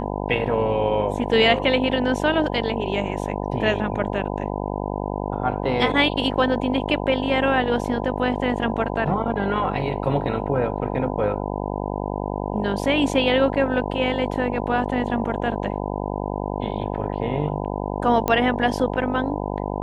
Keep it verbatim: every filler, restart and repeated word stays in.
Pero... Si tuvieras que elegir uno solo, elegirías ese, sí. Teletransportarte. Aparte... Ajá, y, y cuando tienes que pelear o algo, si no te puedes teletransportar. No, no, no, ahí como que no puedo, ¿por qué no puedo? No sé, y si hay algo que bloquea el hecho de que puedas teletransportarte. ¿Y por qué? Como por ejemplo a Superman,